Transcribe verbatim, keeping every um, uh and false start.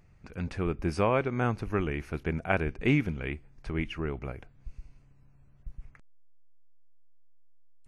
until the desired amount of relief has been added evenly to each reel blade.